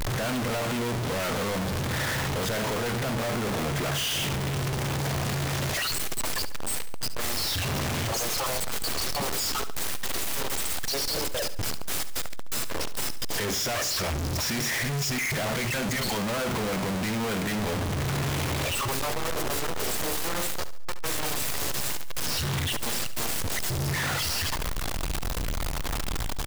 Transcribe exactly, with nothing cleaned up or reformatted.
tan rápido, perdón, o sea, correr tan rápido como Flash. Exacto, sí, sí, sí, afecta el tiempo, ¿no? Como el continuo del tiempo.